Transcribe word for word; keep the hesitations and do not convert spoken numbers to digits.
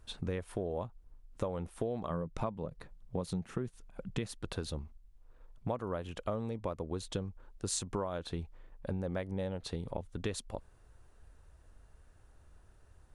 therefore, though inform a republic, was in truth a despotism, moderated only by the wisdom, the sobriety, and the magnanimity of the despot.